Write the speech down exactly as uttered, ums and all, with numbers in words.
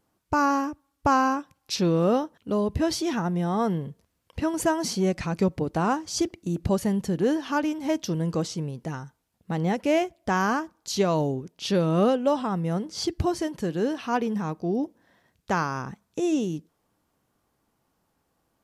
八八折로 표시하면 평상시의 가격보다 십이 퍼센트를 할인해 주는 것입니다. 만약에 다九折로 하면 십 퍼센트를 할인하고 다이